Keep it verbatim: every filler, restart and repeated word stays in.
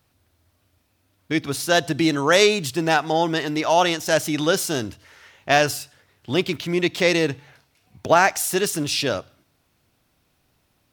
Booth was said to be enraged in that moment in the audience as he listened, as Lincoln communicated black citizenship.